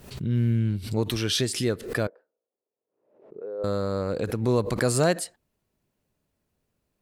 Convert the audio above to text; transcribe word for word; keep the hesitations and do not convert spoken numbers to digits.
м- вот уже шесть лет как, э- это было показать